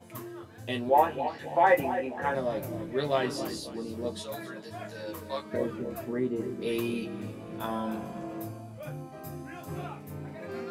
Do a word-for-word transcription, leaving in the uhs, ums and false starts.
And while he's fighting, he kind of like realizes when he looks over that the bugbear has created a um,